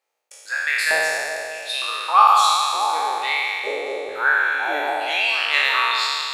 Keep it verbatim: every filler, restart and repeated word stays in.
Does that make sense? So the cross